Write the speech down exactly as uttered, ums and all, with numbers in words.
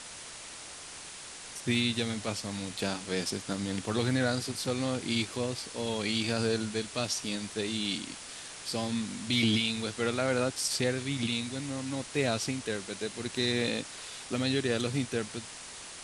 Sí, ya me pasó muchas veces también. Por lo general son son los hijos o hijas del, del paciente y son bilingües, pero la verdad ser bilingüe no, no te hace intérprete porque la mayoría de los intérpretes